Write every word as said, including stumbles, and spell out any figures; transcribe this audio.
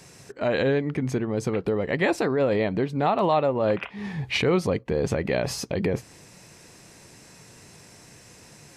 I, I didn't consider myself a throwback. I guess I really am. There's not a lot of like shows like this. I guess. I guess.